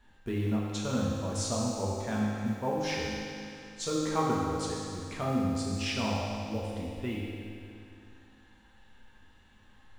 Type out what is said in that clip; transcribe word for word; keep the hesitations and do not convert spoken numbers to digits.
being upturned by some volcanic convulsion, so covered was it with cones and sharp, lofty peak.